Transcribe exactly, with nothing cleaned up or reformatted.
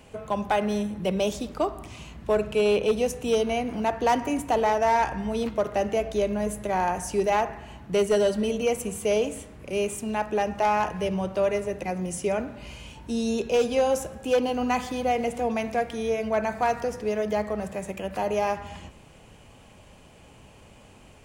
Company de México, porque ellos tienen una planta instalada muy importante aquí en nuestra ciudad desde dos mil dieciséis. Es una planta de motores de transmisión y ellos tienen una gira en este momento aquí en Guanajuato. Estuvieron ya con nuestra secretaria